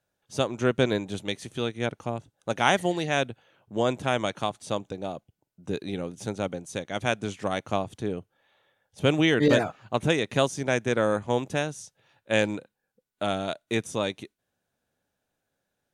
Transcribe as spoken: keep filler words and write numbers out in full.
something dripping and just makes you feel like you got a cough. Like I've only had one time I coughed something up. That you know, since I've been sick, I've had this dry cough too. It's been weird, yeah. but I'll tell you, Kelsey and I did our home tests, and uh, it's like